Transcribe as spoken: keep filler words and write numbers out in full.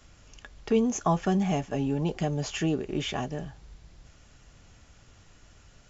twins often have A unique chemistry with each other